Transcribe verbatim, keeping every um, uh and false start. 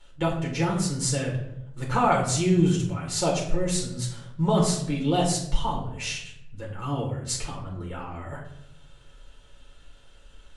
Doctor Johnson said, "The cards used by such persons must be less polished than ours commonly are."